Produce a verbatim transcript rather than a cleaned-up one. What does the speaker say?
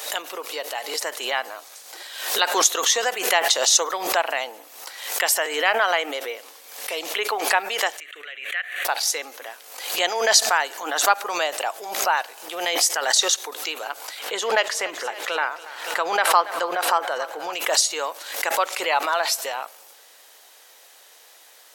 en propietaris de Tiana. La construcció d'habitatges sobre un terreny que cediran a l'A M B, que implica un canvi de titularitat per sempre, i en un espai on es va prometre un parc i una instal·lació esportiva, és un exemple clar d'una falta de comunicació que pot crear malestar